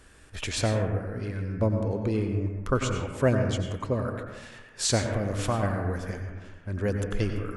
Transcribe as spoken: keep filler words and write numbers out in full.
Mister Sowerberry and Bumble, being personal friends of the clerk, sat by the fire with him and read the paper.